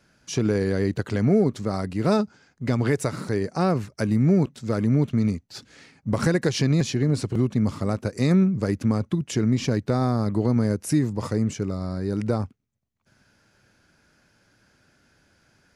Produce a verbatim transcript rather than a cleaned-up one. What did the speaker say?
של ההתאקלמות וההגירה, גם רצח אב, אלימות ואלימות מינית. בחלק השני השירים מספרים עם מחלת האם וההתמעטות של מי שהייתה הגורם היציב בחיים של הילדה.